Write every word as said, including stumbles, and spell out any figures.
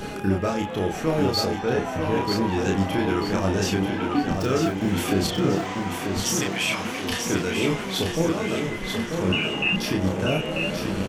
Le baryton Florian Sampey, bien connu des habitués de l'Opéra National de l'Opéra où il fait ce qu'il fait quelques années, son programme, son programme, chez l'I T A.